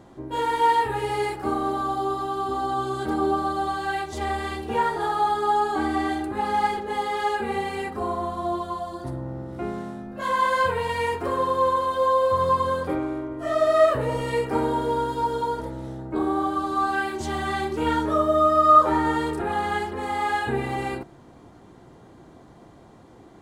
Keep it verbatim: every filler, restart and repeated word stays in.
Marigold, orange and yellow and red marigold. Marigold, marigold, orange and yellow and red marigold.